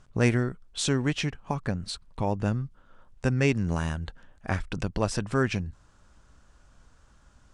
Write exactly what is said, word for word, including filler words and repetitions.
Later, Sir Richard Hawkins called them the Maidenland, after the Blessed Virgin.